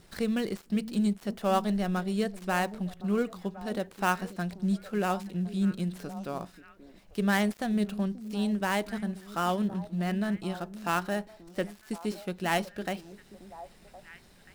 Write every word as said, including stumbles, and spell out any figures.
Trimmel ist Mitinitiatorin der Maria zwei Punkt null Gruppe der Pfarre Sankt Nikolaus in Wien-Inzersdorf. Gemeinsam mit rund zehn weiteren Frauen und Männern ihrer Pfarre setzt sie sich für gleichberechtigte